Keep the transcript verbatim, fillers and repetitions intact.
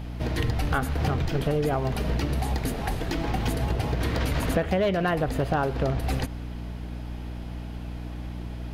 Ah, no, non ci arriviamo. Perché lei non ha il doppio salto.